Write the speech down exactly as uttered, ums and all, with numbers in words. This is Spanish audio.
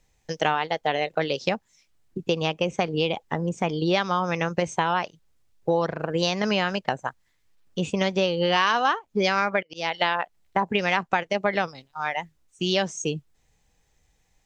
entraba a la tarde al colegio y tenía que salir, a mi salida más o menos empezaba y corriendo me iba a mi casa. Y si no llegaba, yo ya me perdía la- las primeras partes por lo menos, ahora sí o sí.